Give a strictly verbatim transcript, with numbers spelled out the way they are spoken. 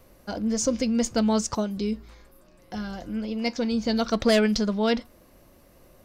Uh, there's something Mister Moz can't do. Uh, next one, you need to knock a player into the void.